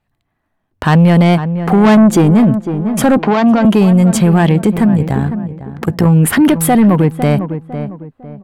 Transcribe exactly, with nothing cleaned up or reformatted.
반면에 보완제는 서로 보완관계에 있는 재화를 뜻합니다. 보통 삼겹살을 먹을 때